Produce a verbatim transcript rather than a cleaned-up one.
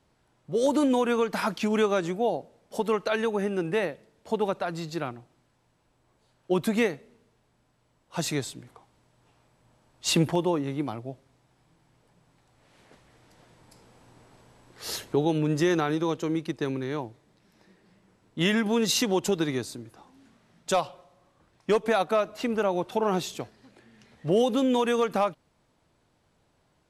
모든 노력을 다 기울여가지고 포도를 따려고 했는데 포도가 따지질 않아. 어떻게 하시겠습니까? 신포도 얘기 말고. 요거 문제의 난이도가 좀 있기 때문에요. 일 분 십오 초 드리겠습니다. 자, 옆에 아까 팀들하고 토론하시죠. 모든 노력을 다